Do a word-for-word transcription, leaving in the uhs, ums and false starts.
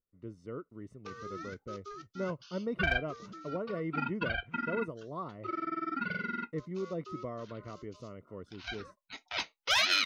dessert recently for their birthday. No, I'm making that up. Why did I even do that? That was a lie. If you would like to borrow my copy of Sonic Forces, just